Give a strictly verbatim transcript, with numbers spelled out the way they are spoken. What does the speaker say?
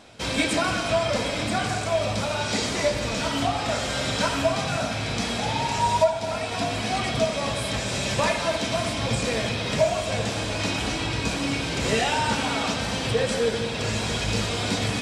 Ja, sehr schön.